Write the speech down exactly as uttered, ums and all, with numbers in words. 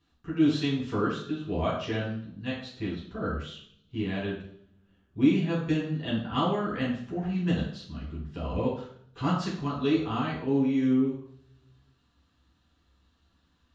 Producing first his watch and next his purse, he added: "We have been an hour and forty minutes, my good fellow; consequently I owe you